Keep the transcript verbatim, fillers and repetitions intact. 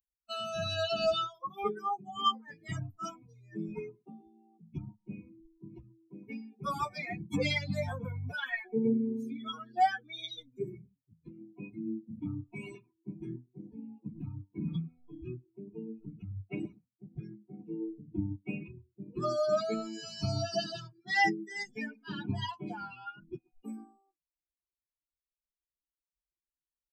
who don't want to get from you. Call me and tell every man she don't let me do. Oh, message in my backyard.